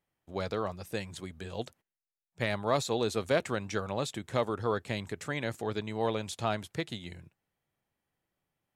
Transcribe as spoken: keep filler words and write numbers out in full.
weather on the things we build. Pam Russell is a veteran journalist who covered Hurricane Katrina for the New Orleans Times-Picayune.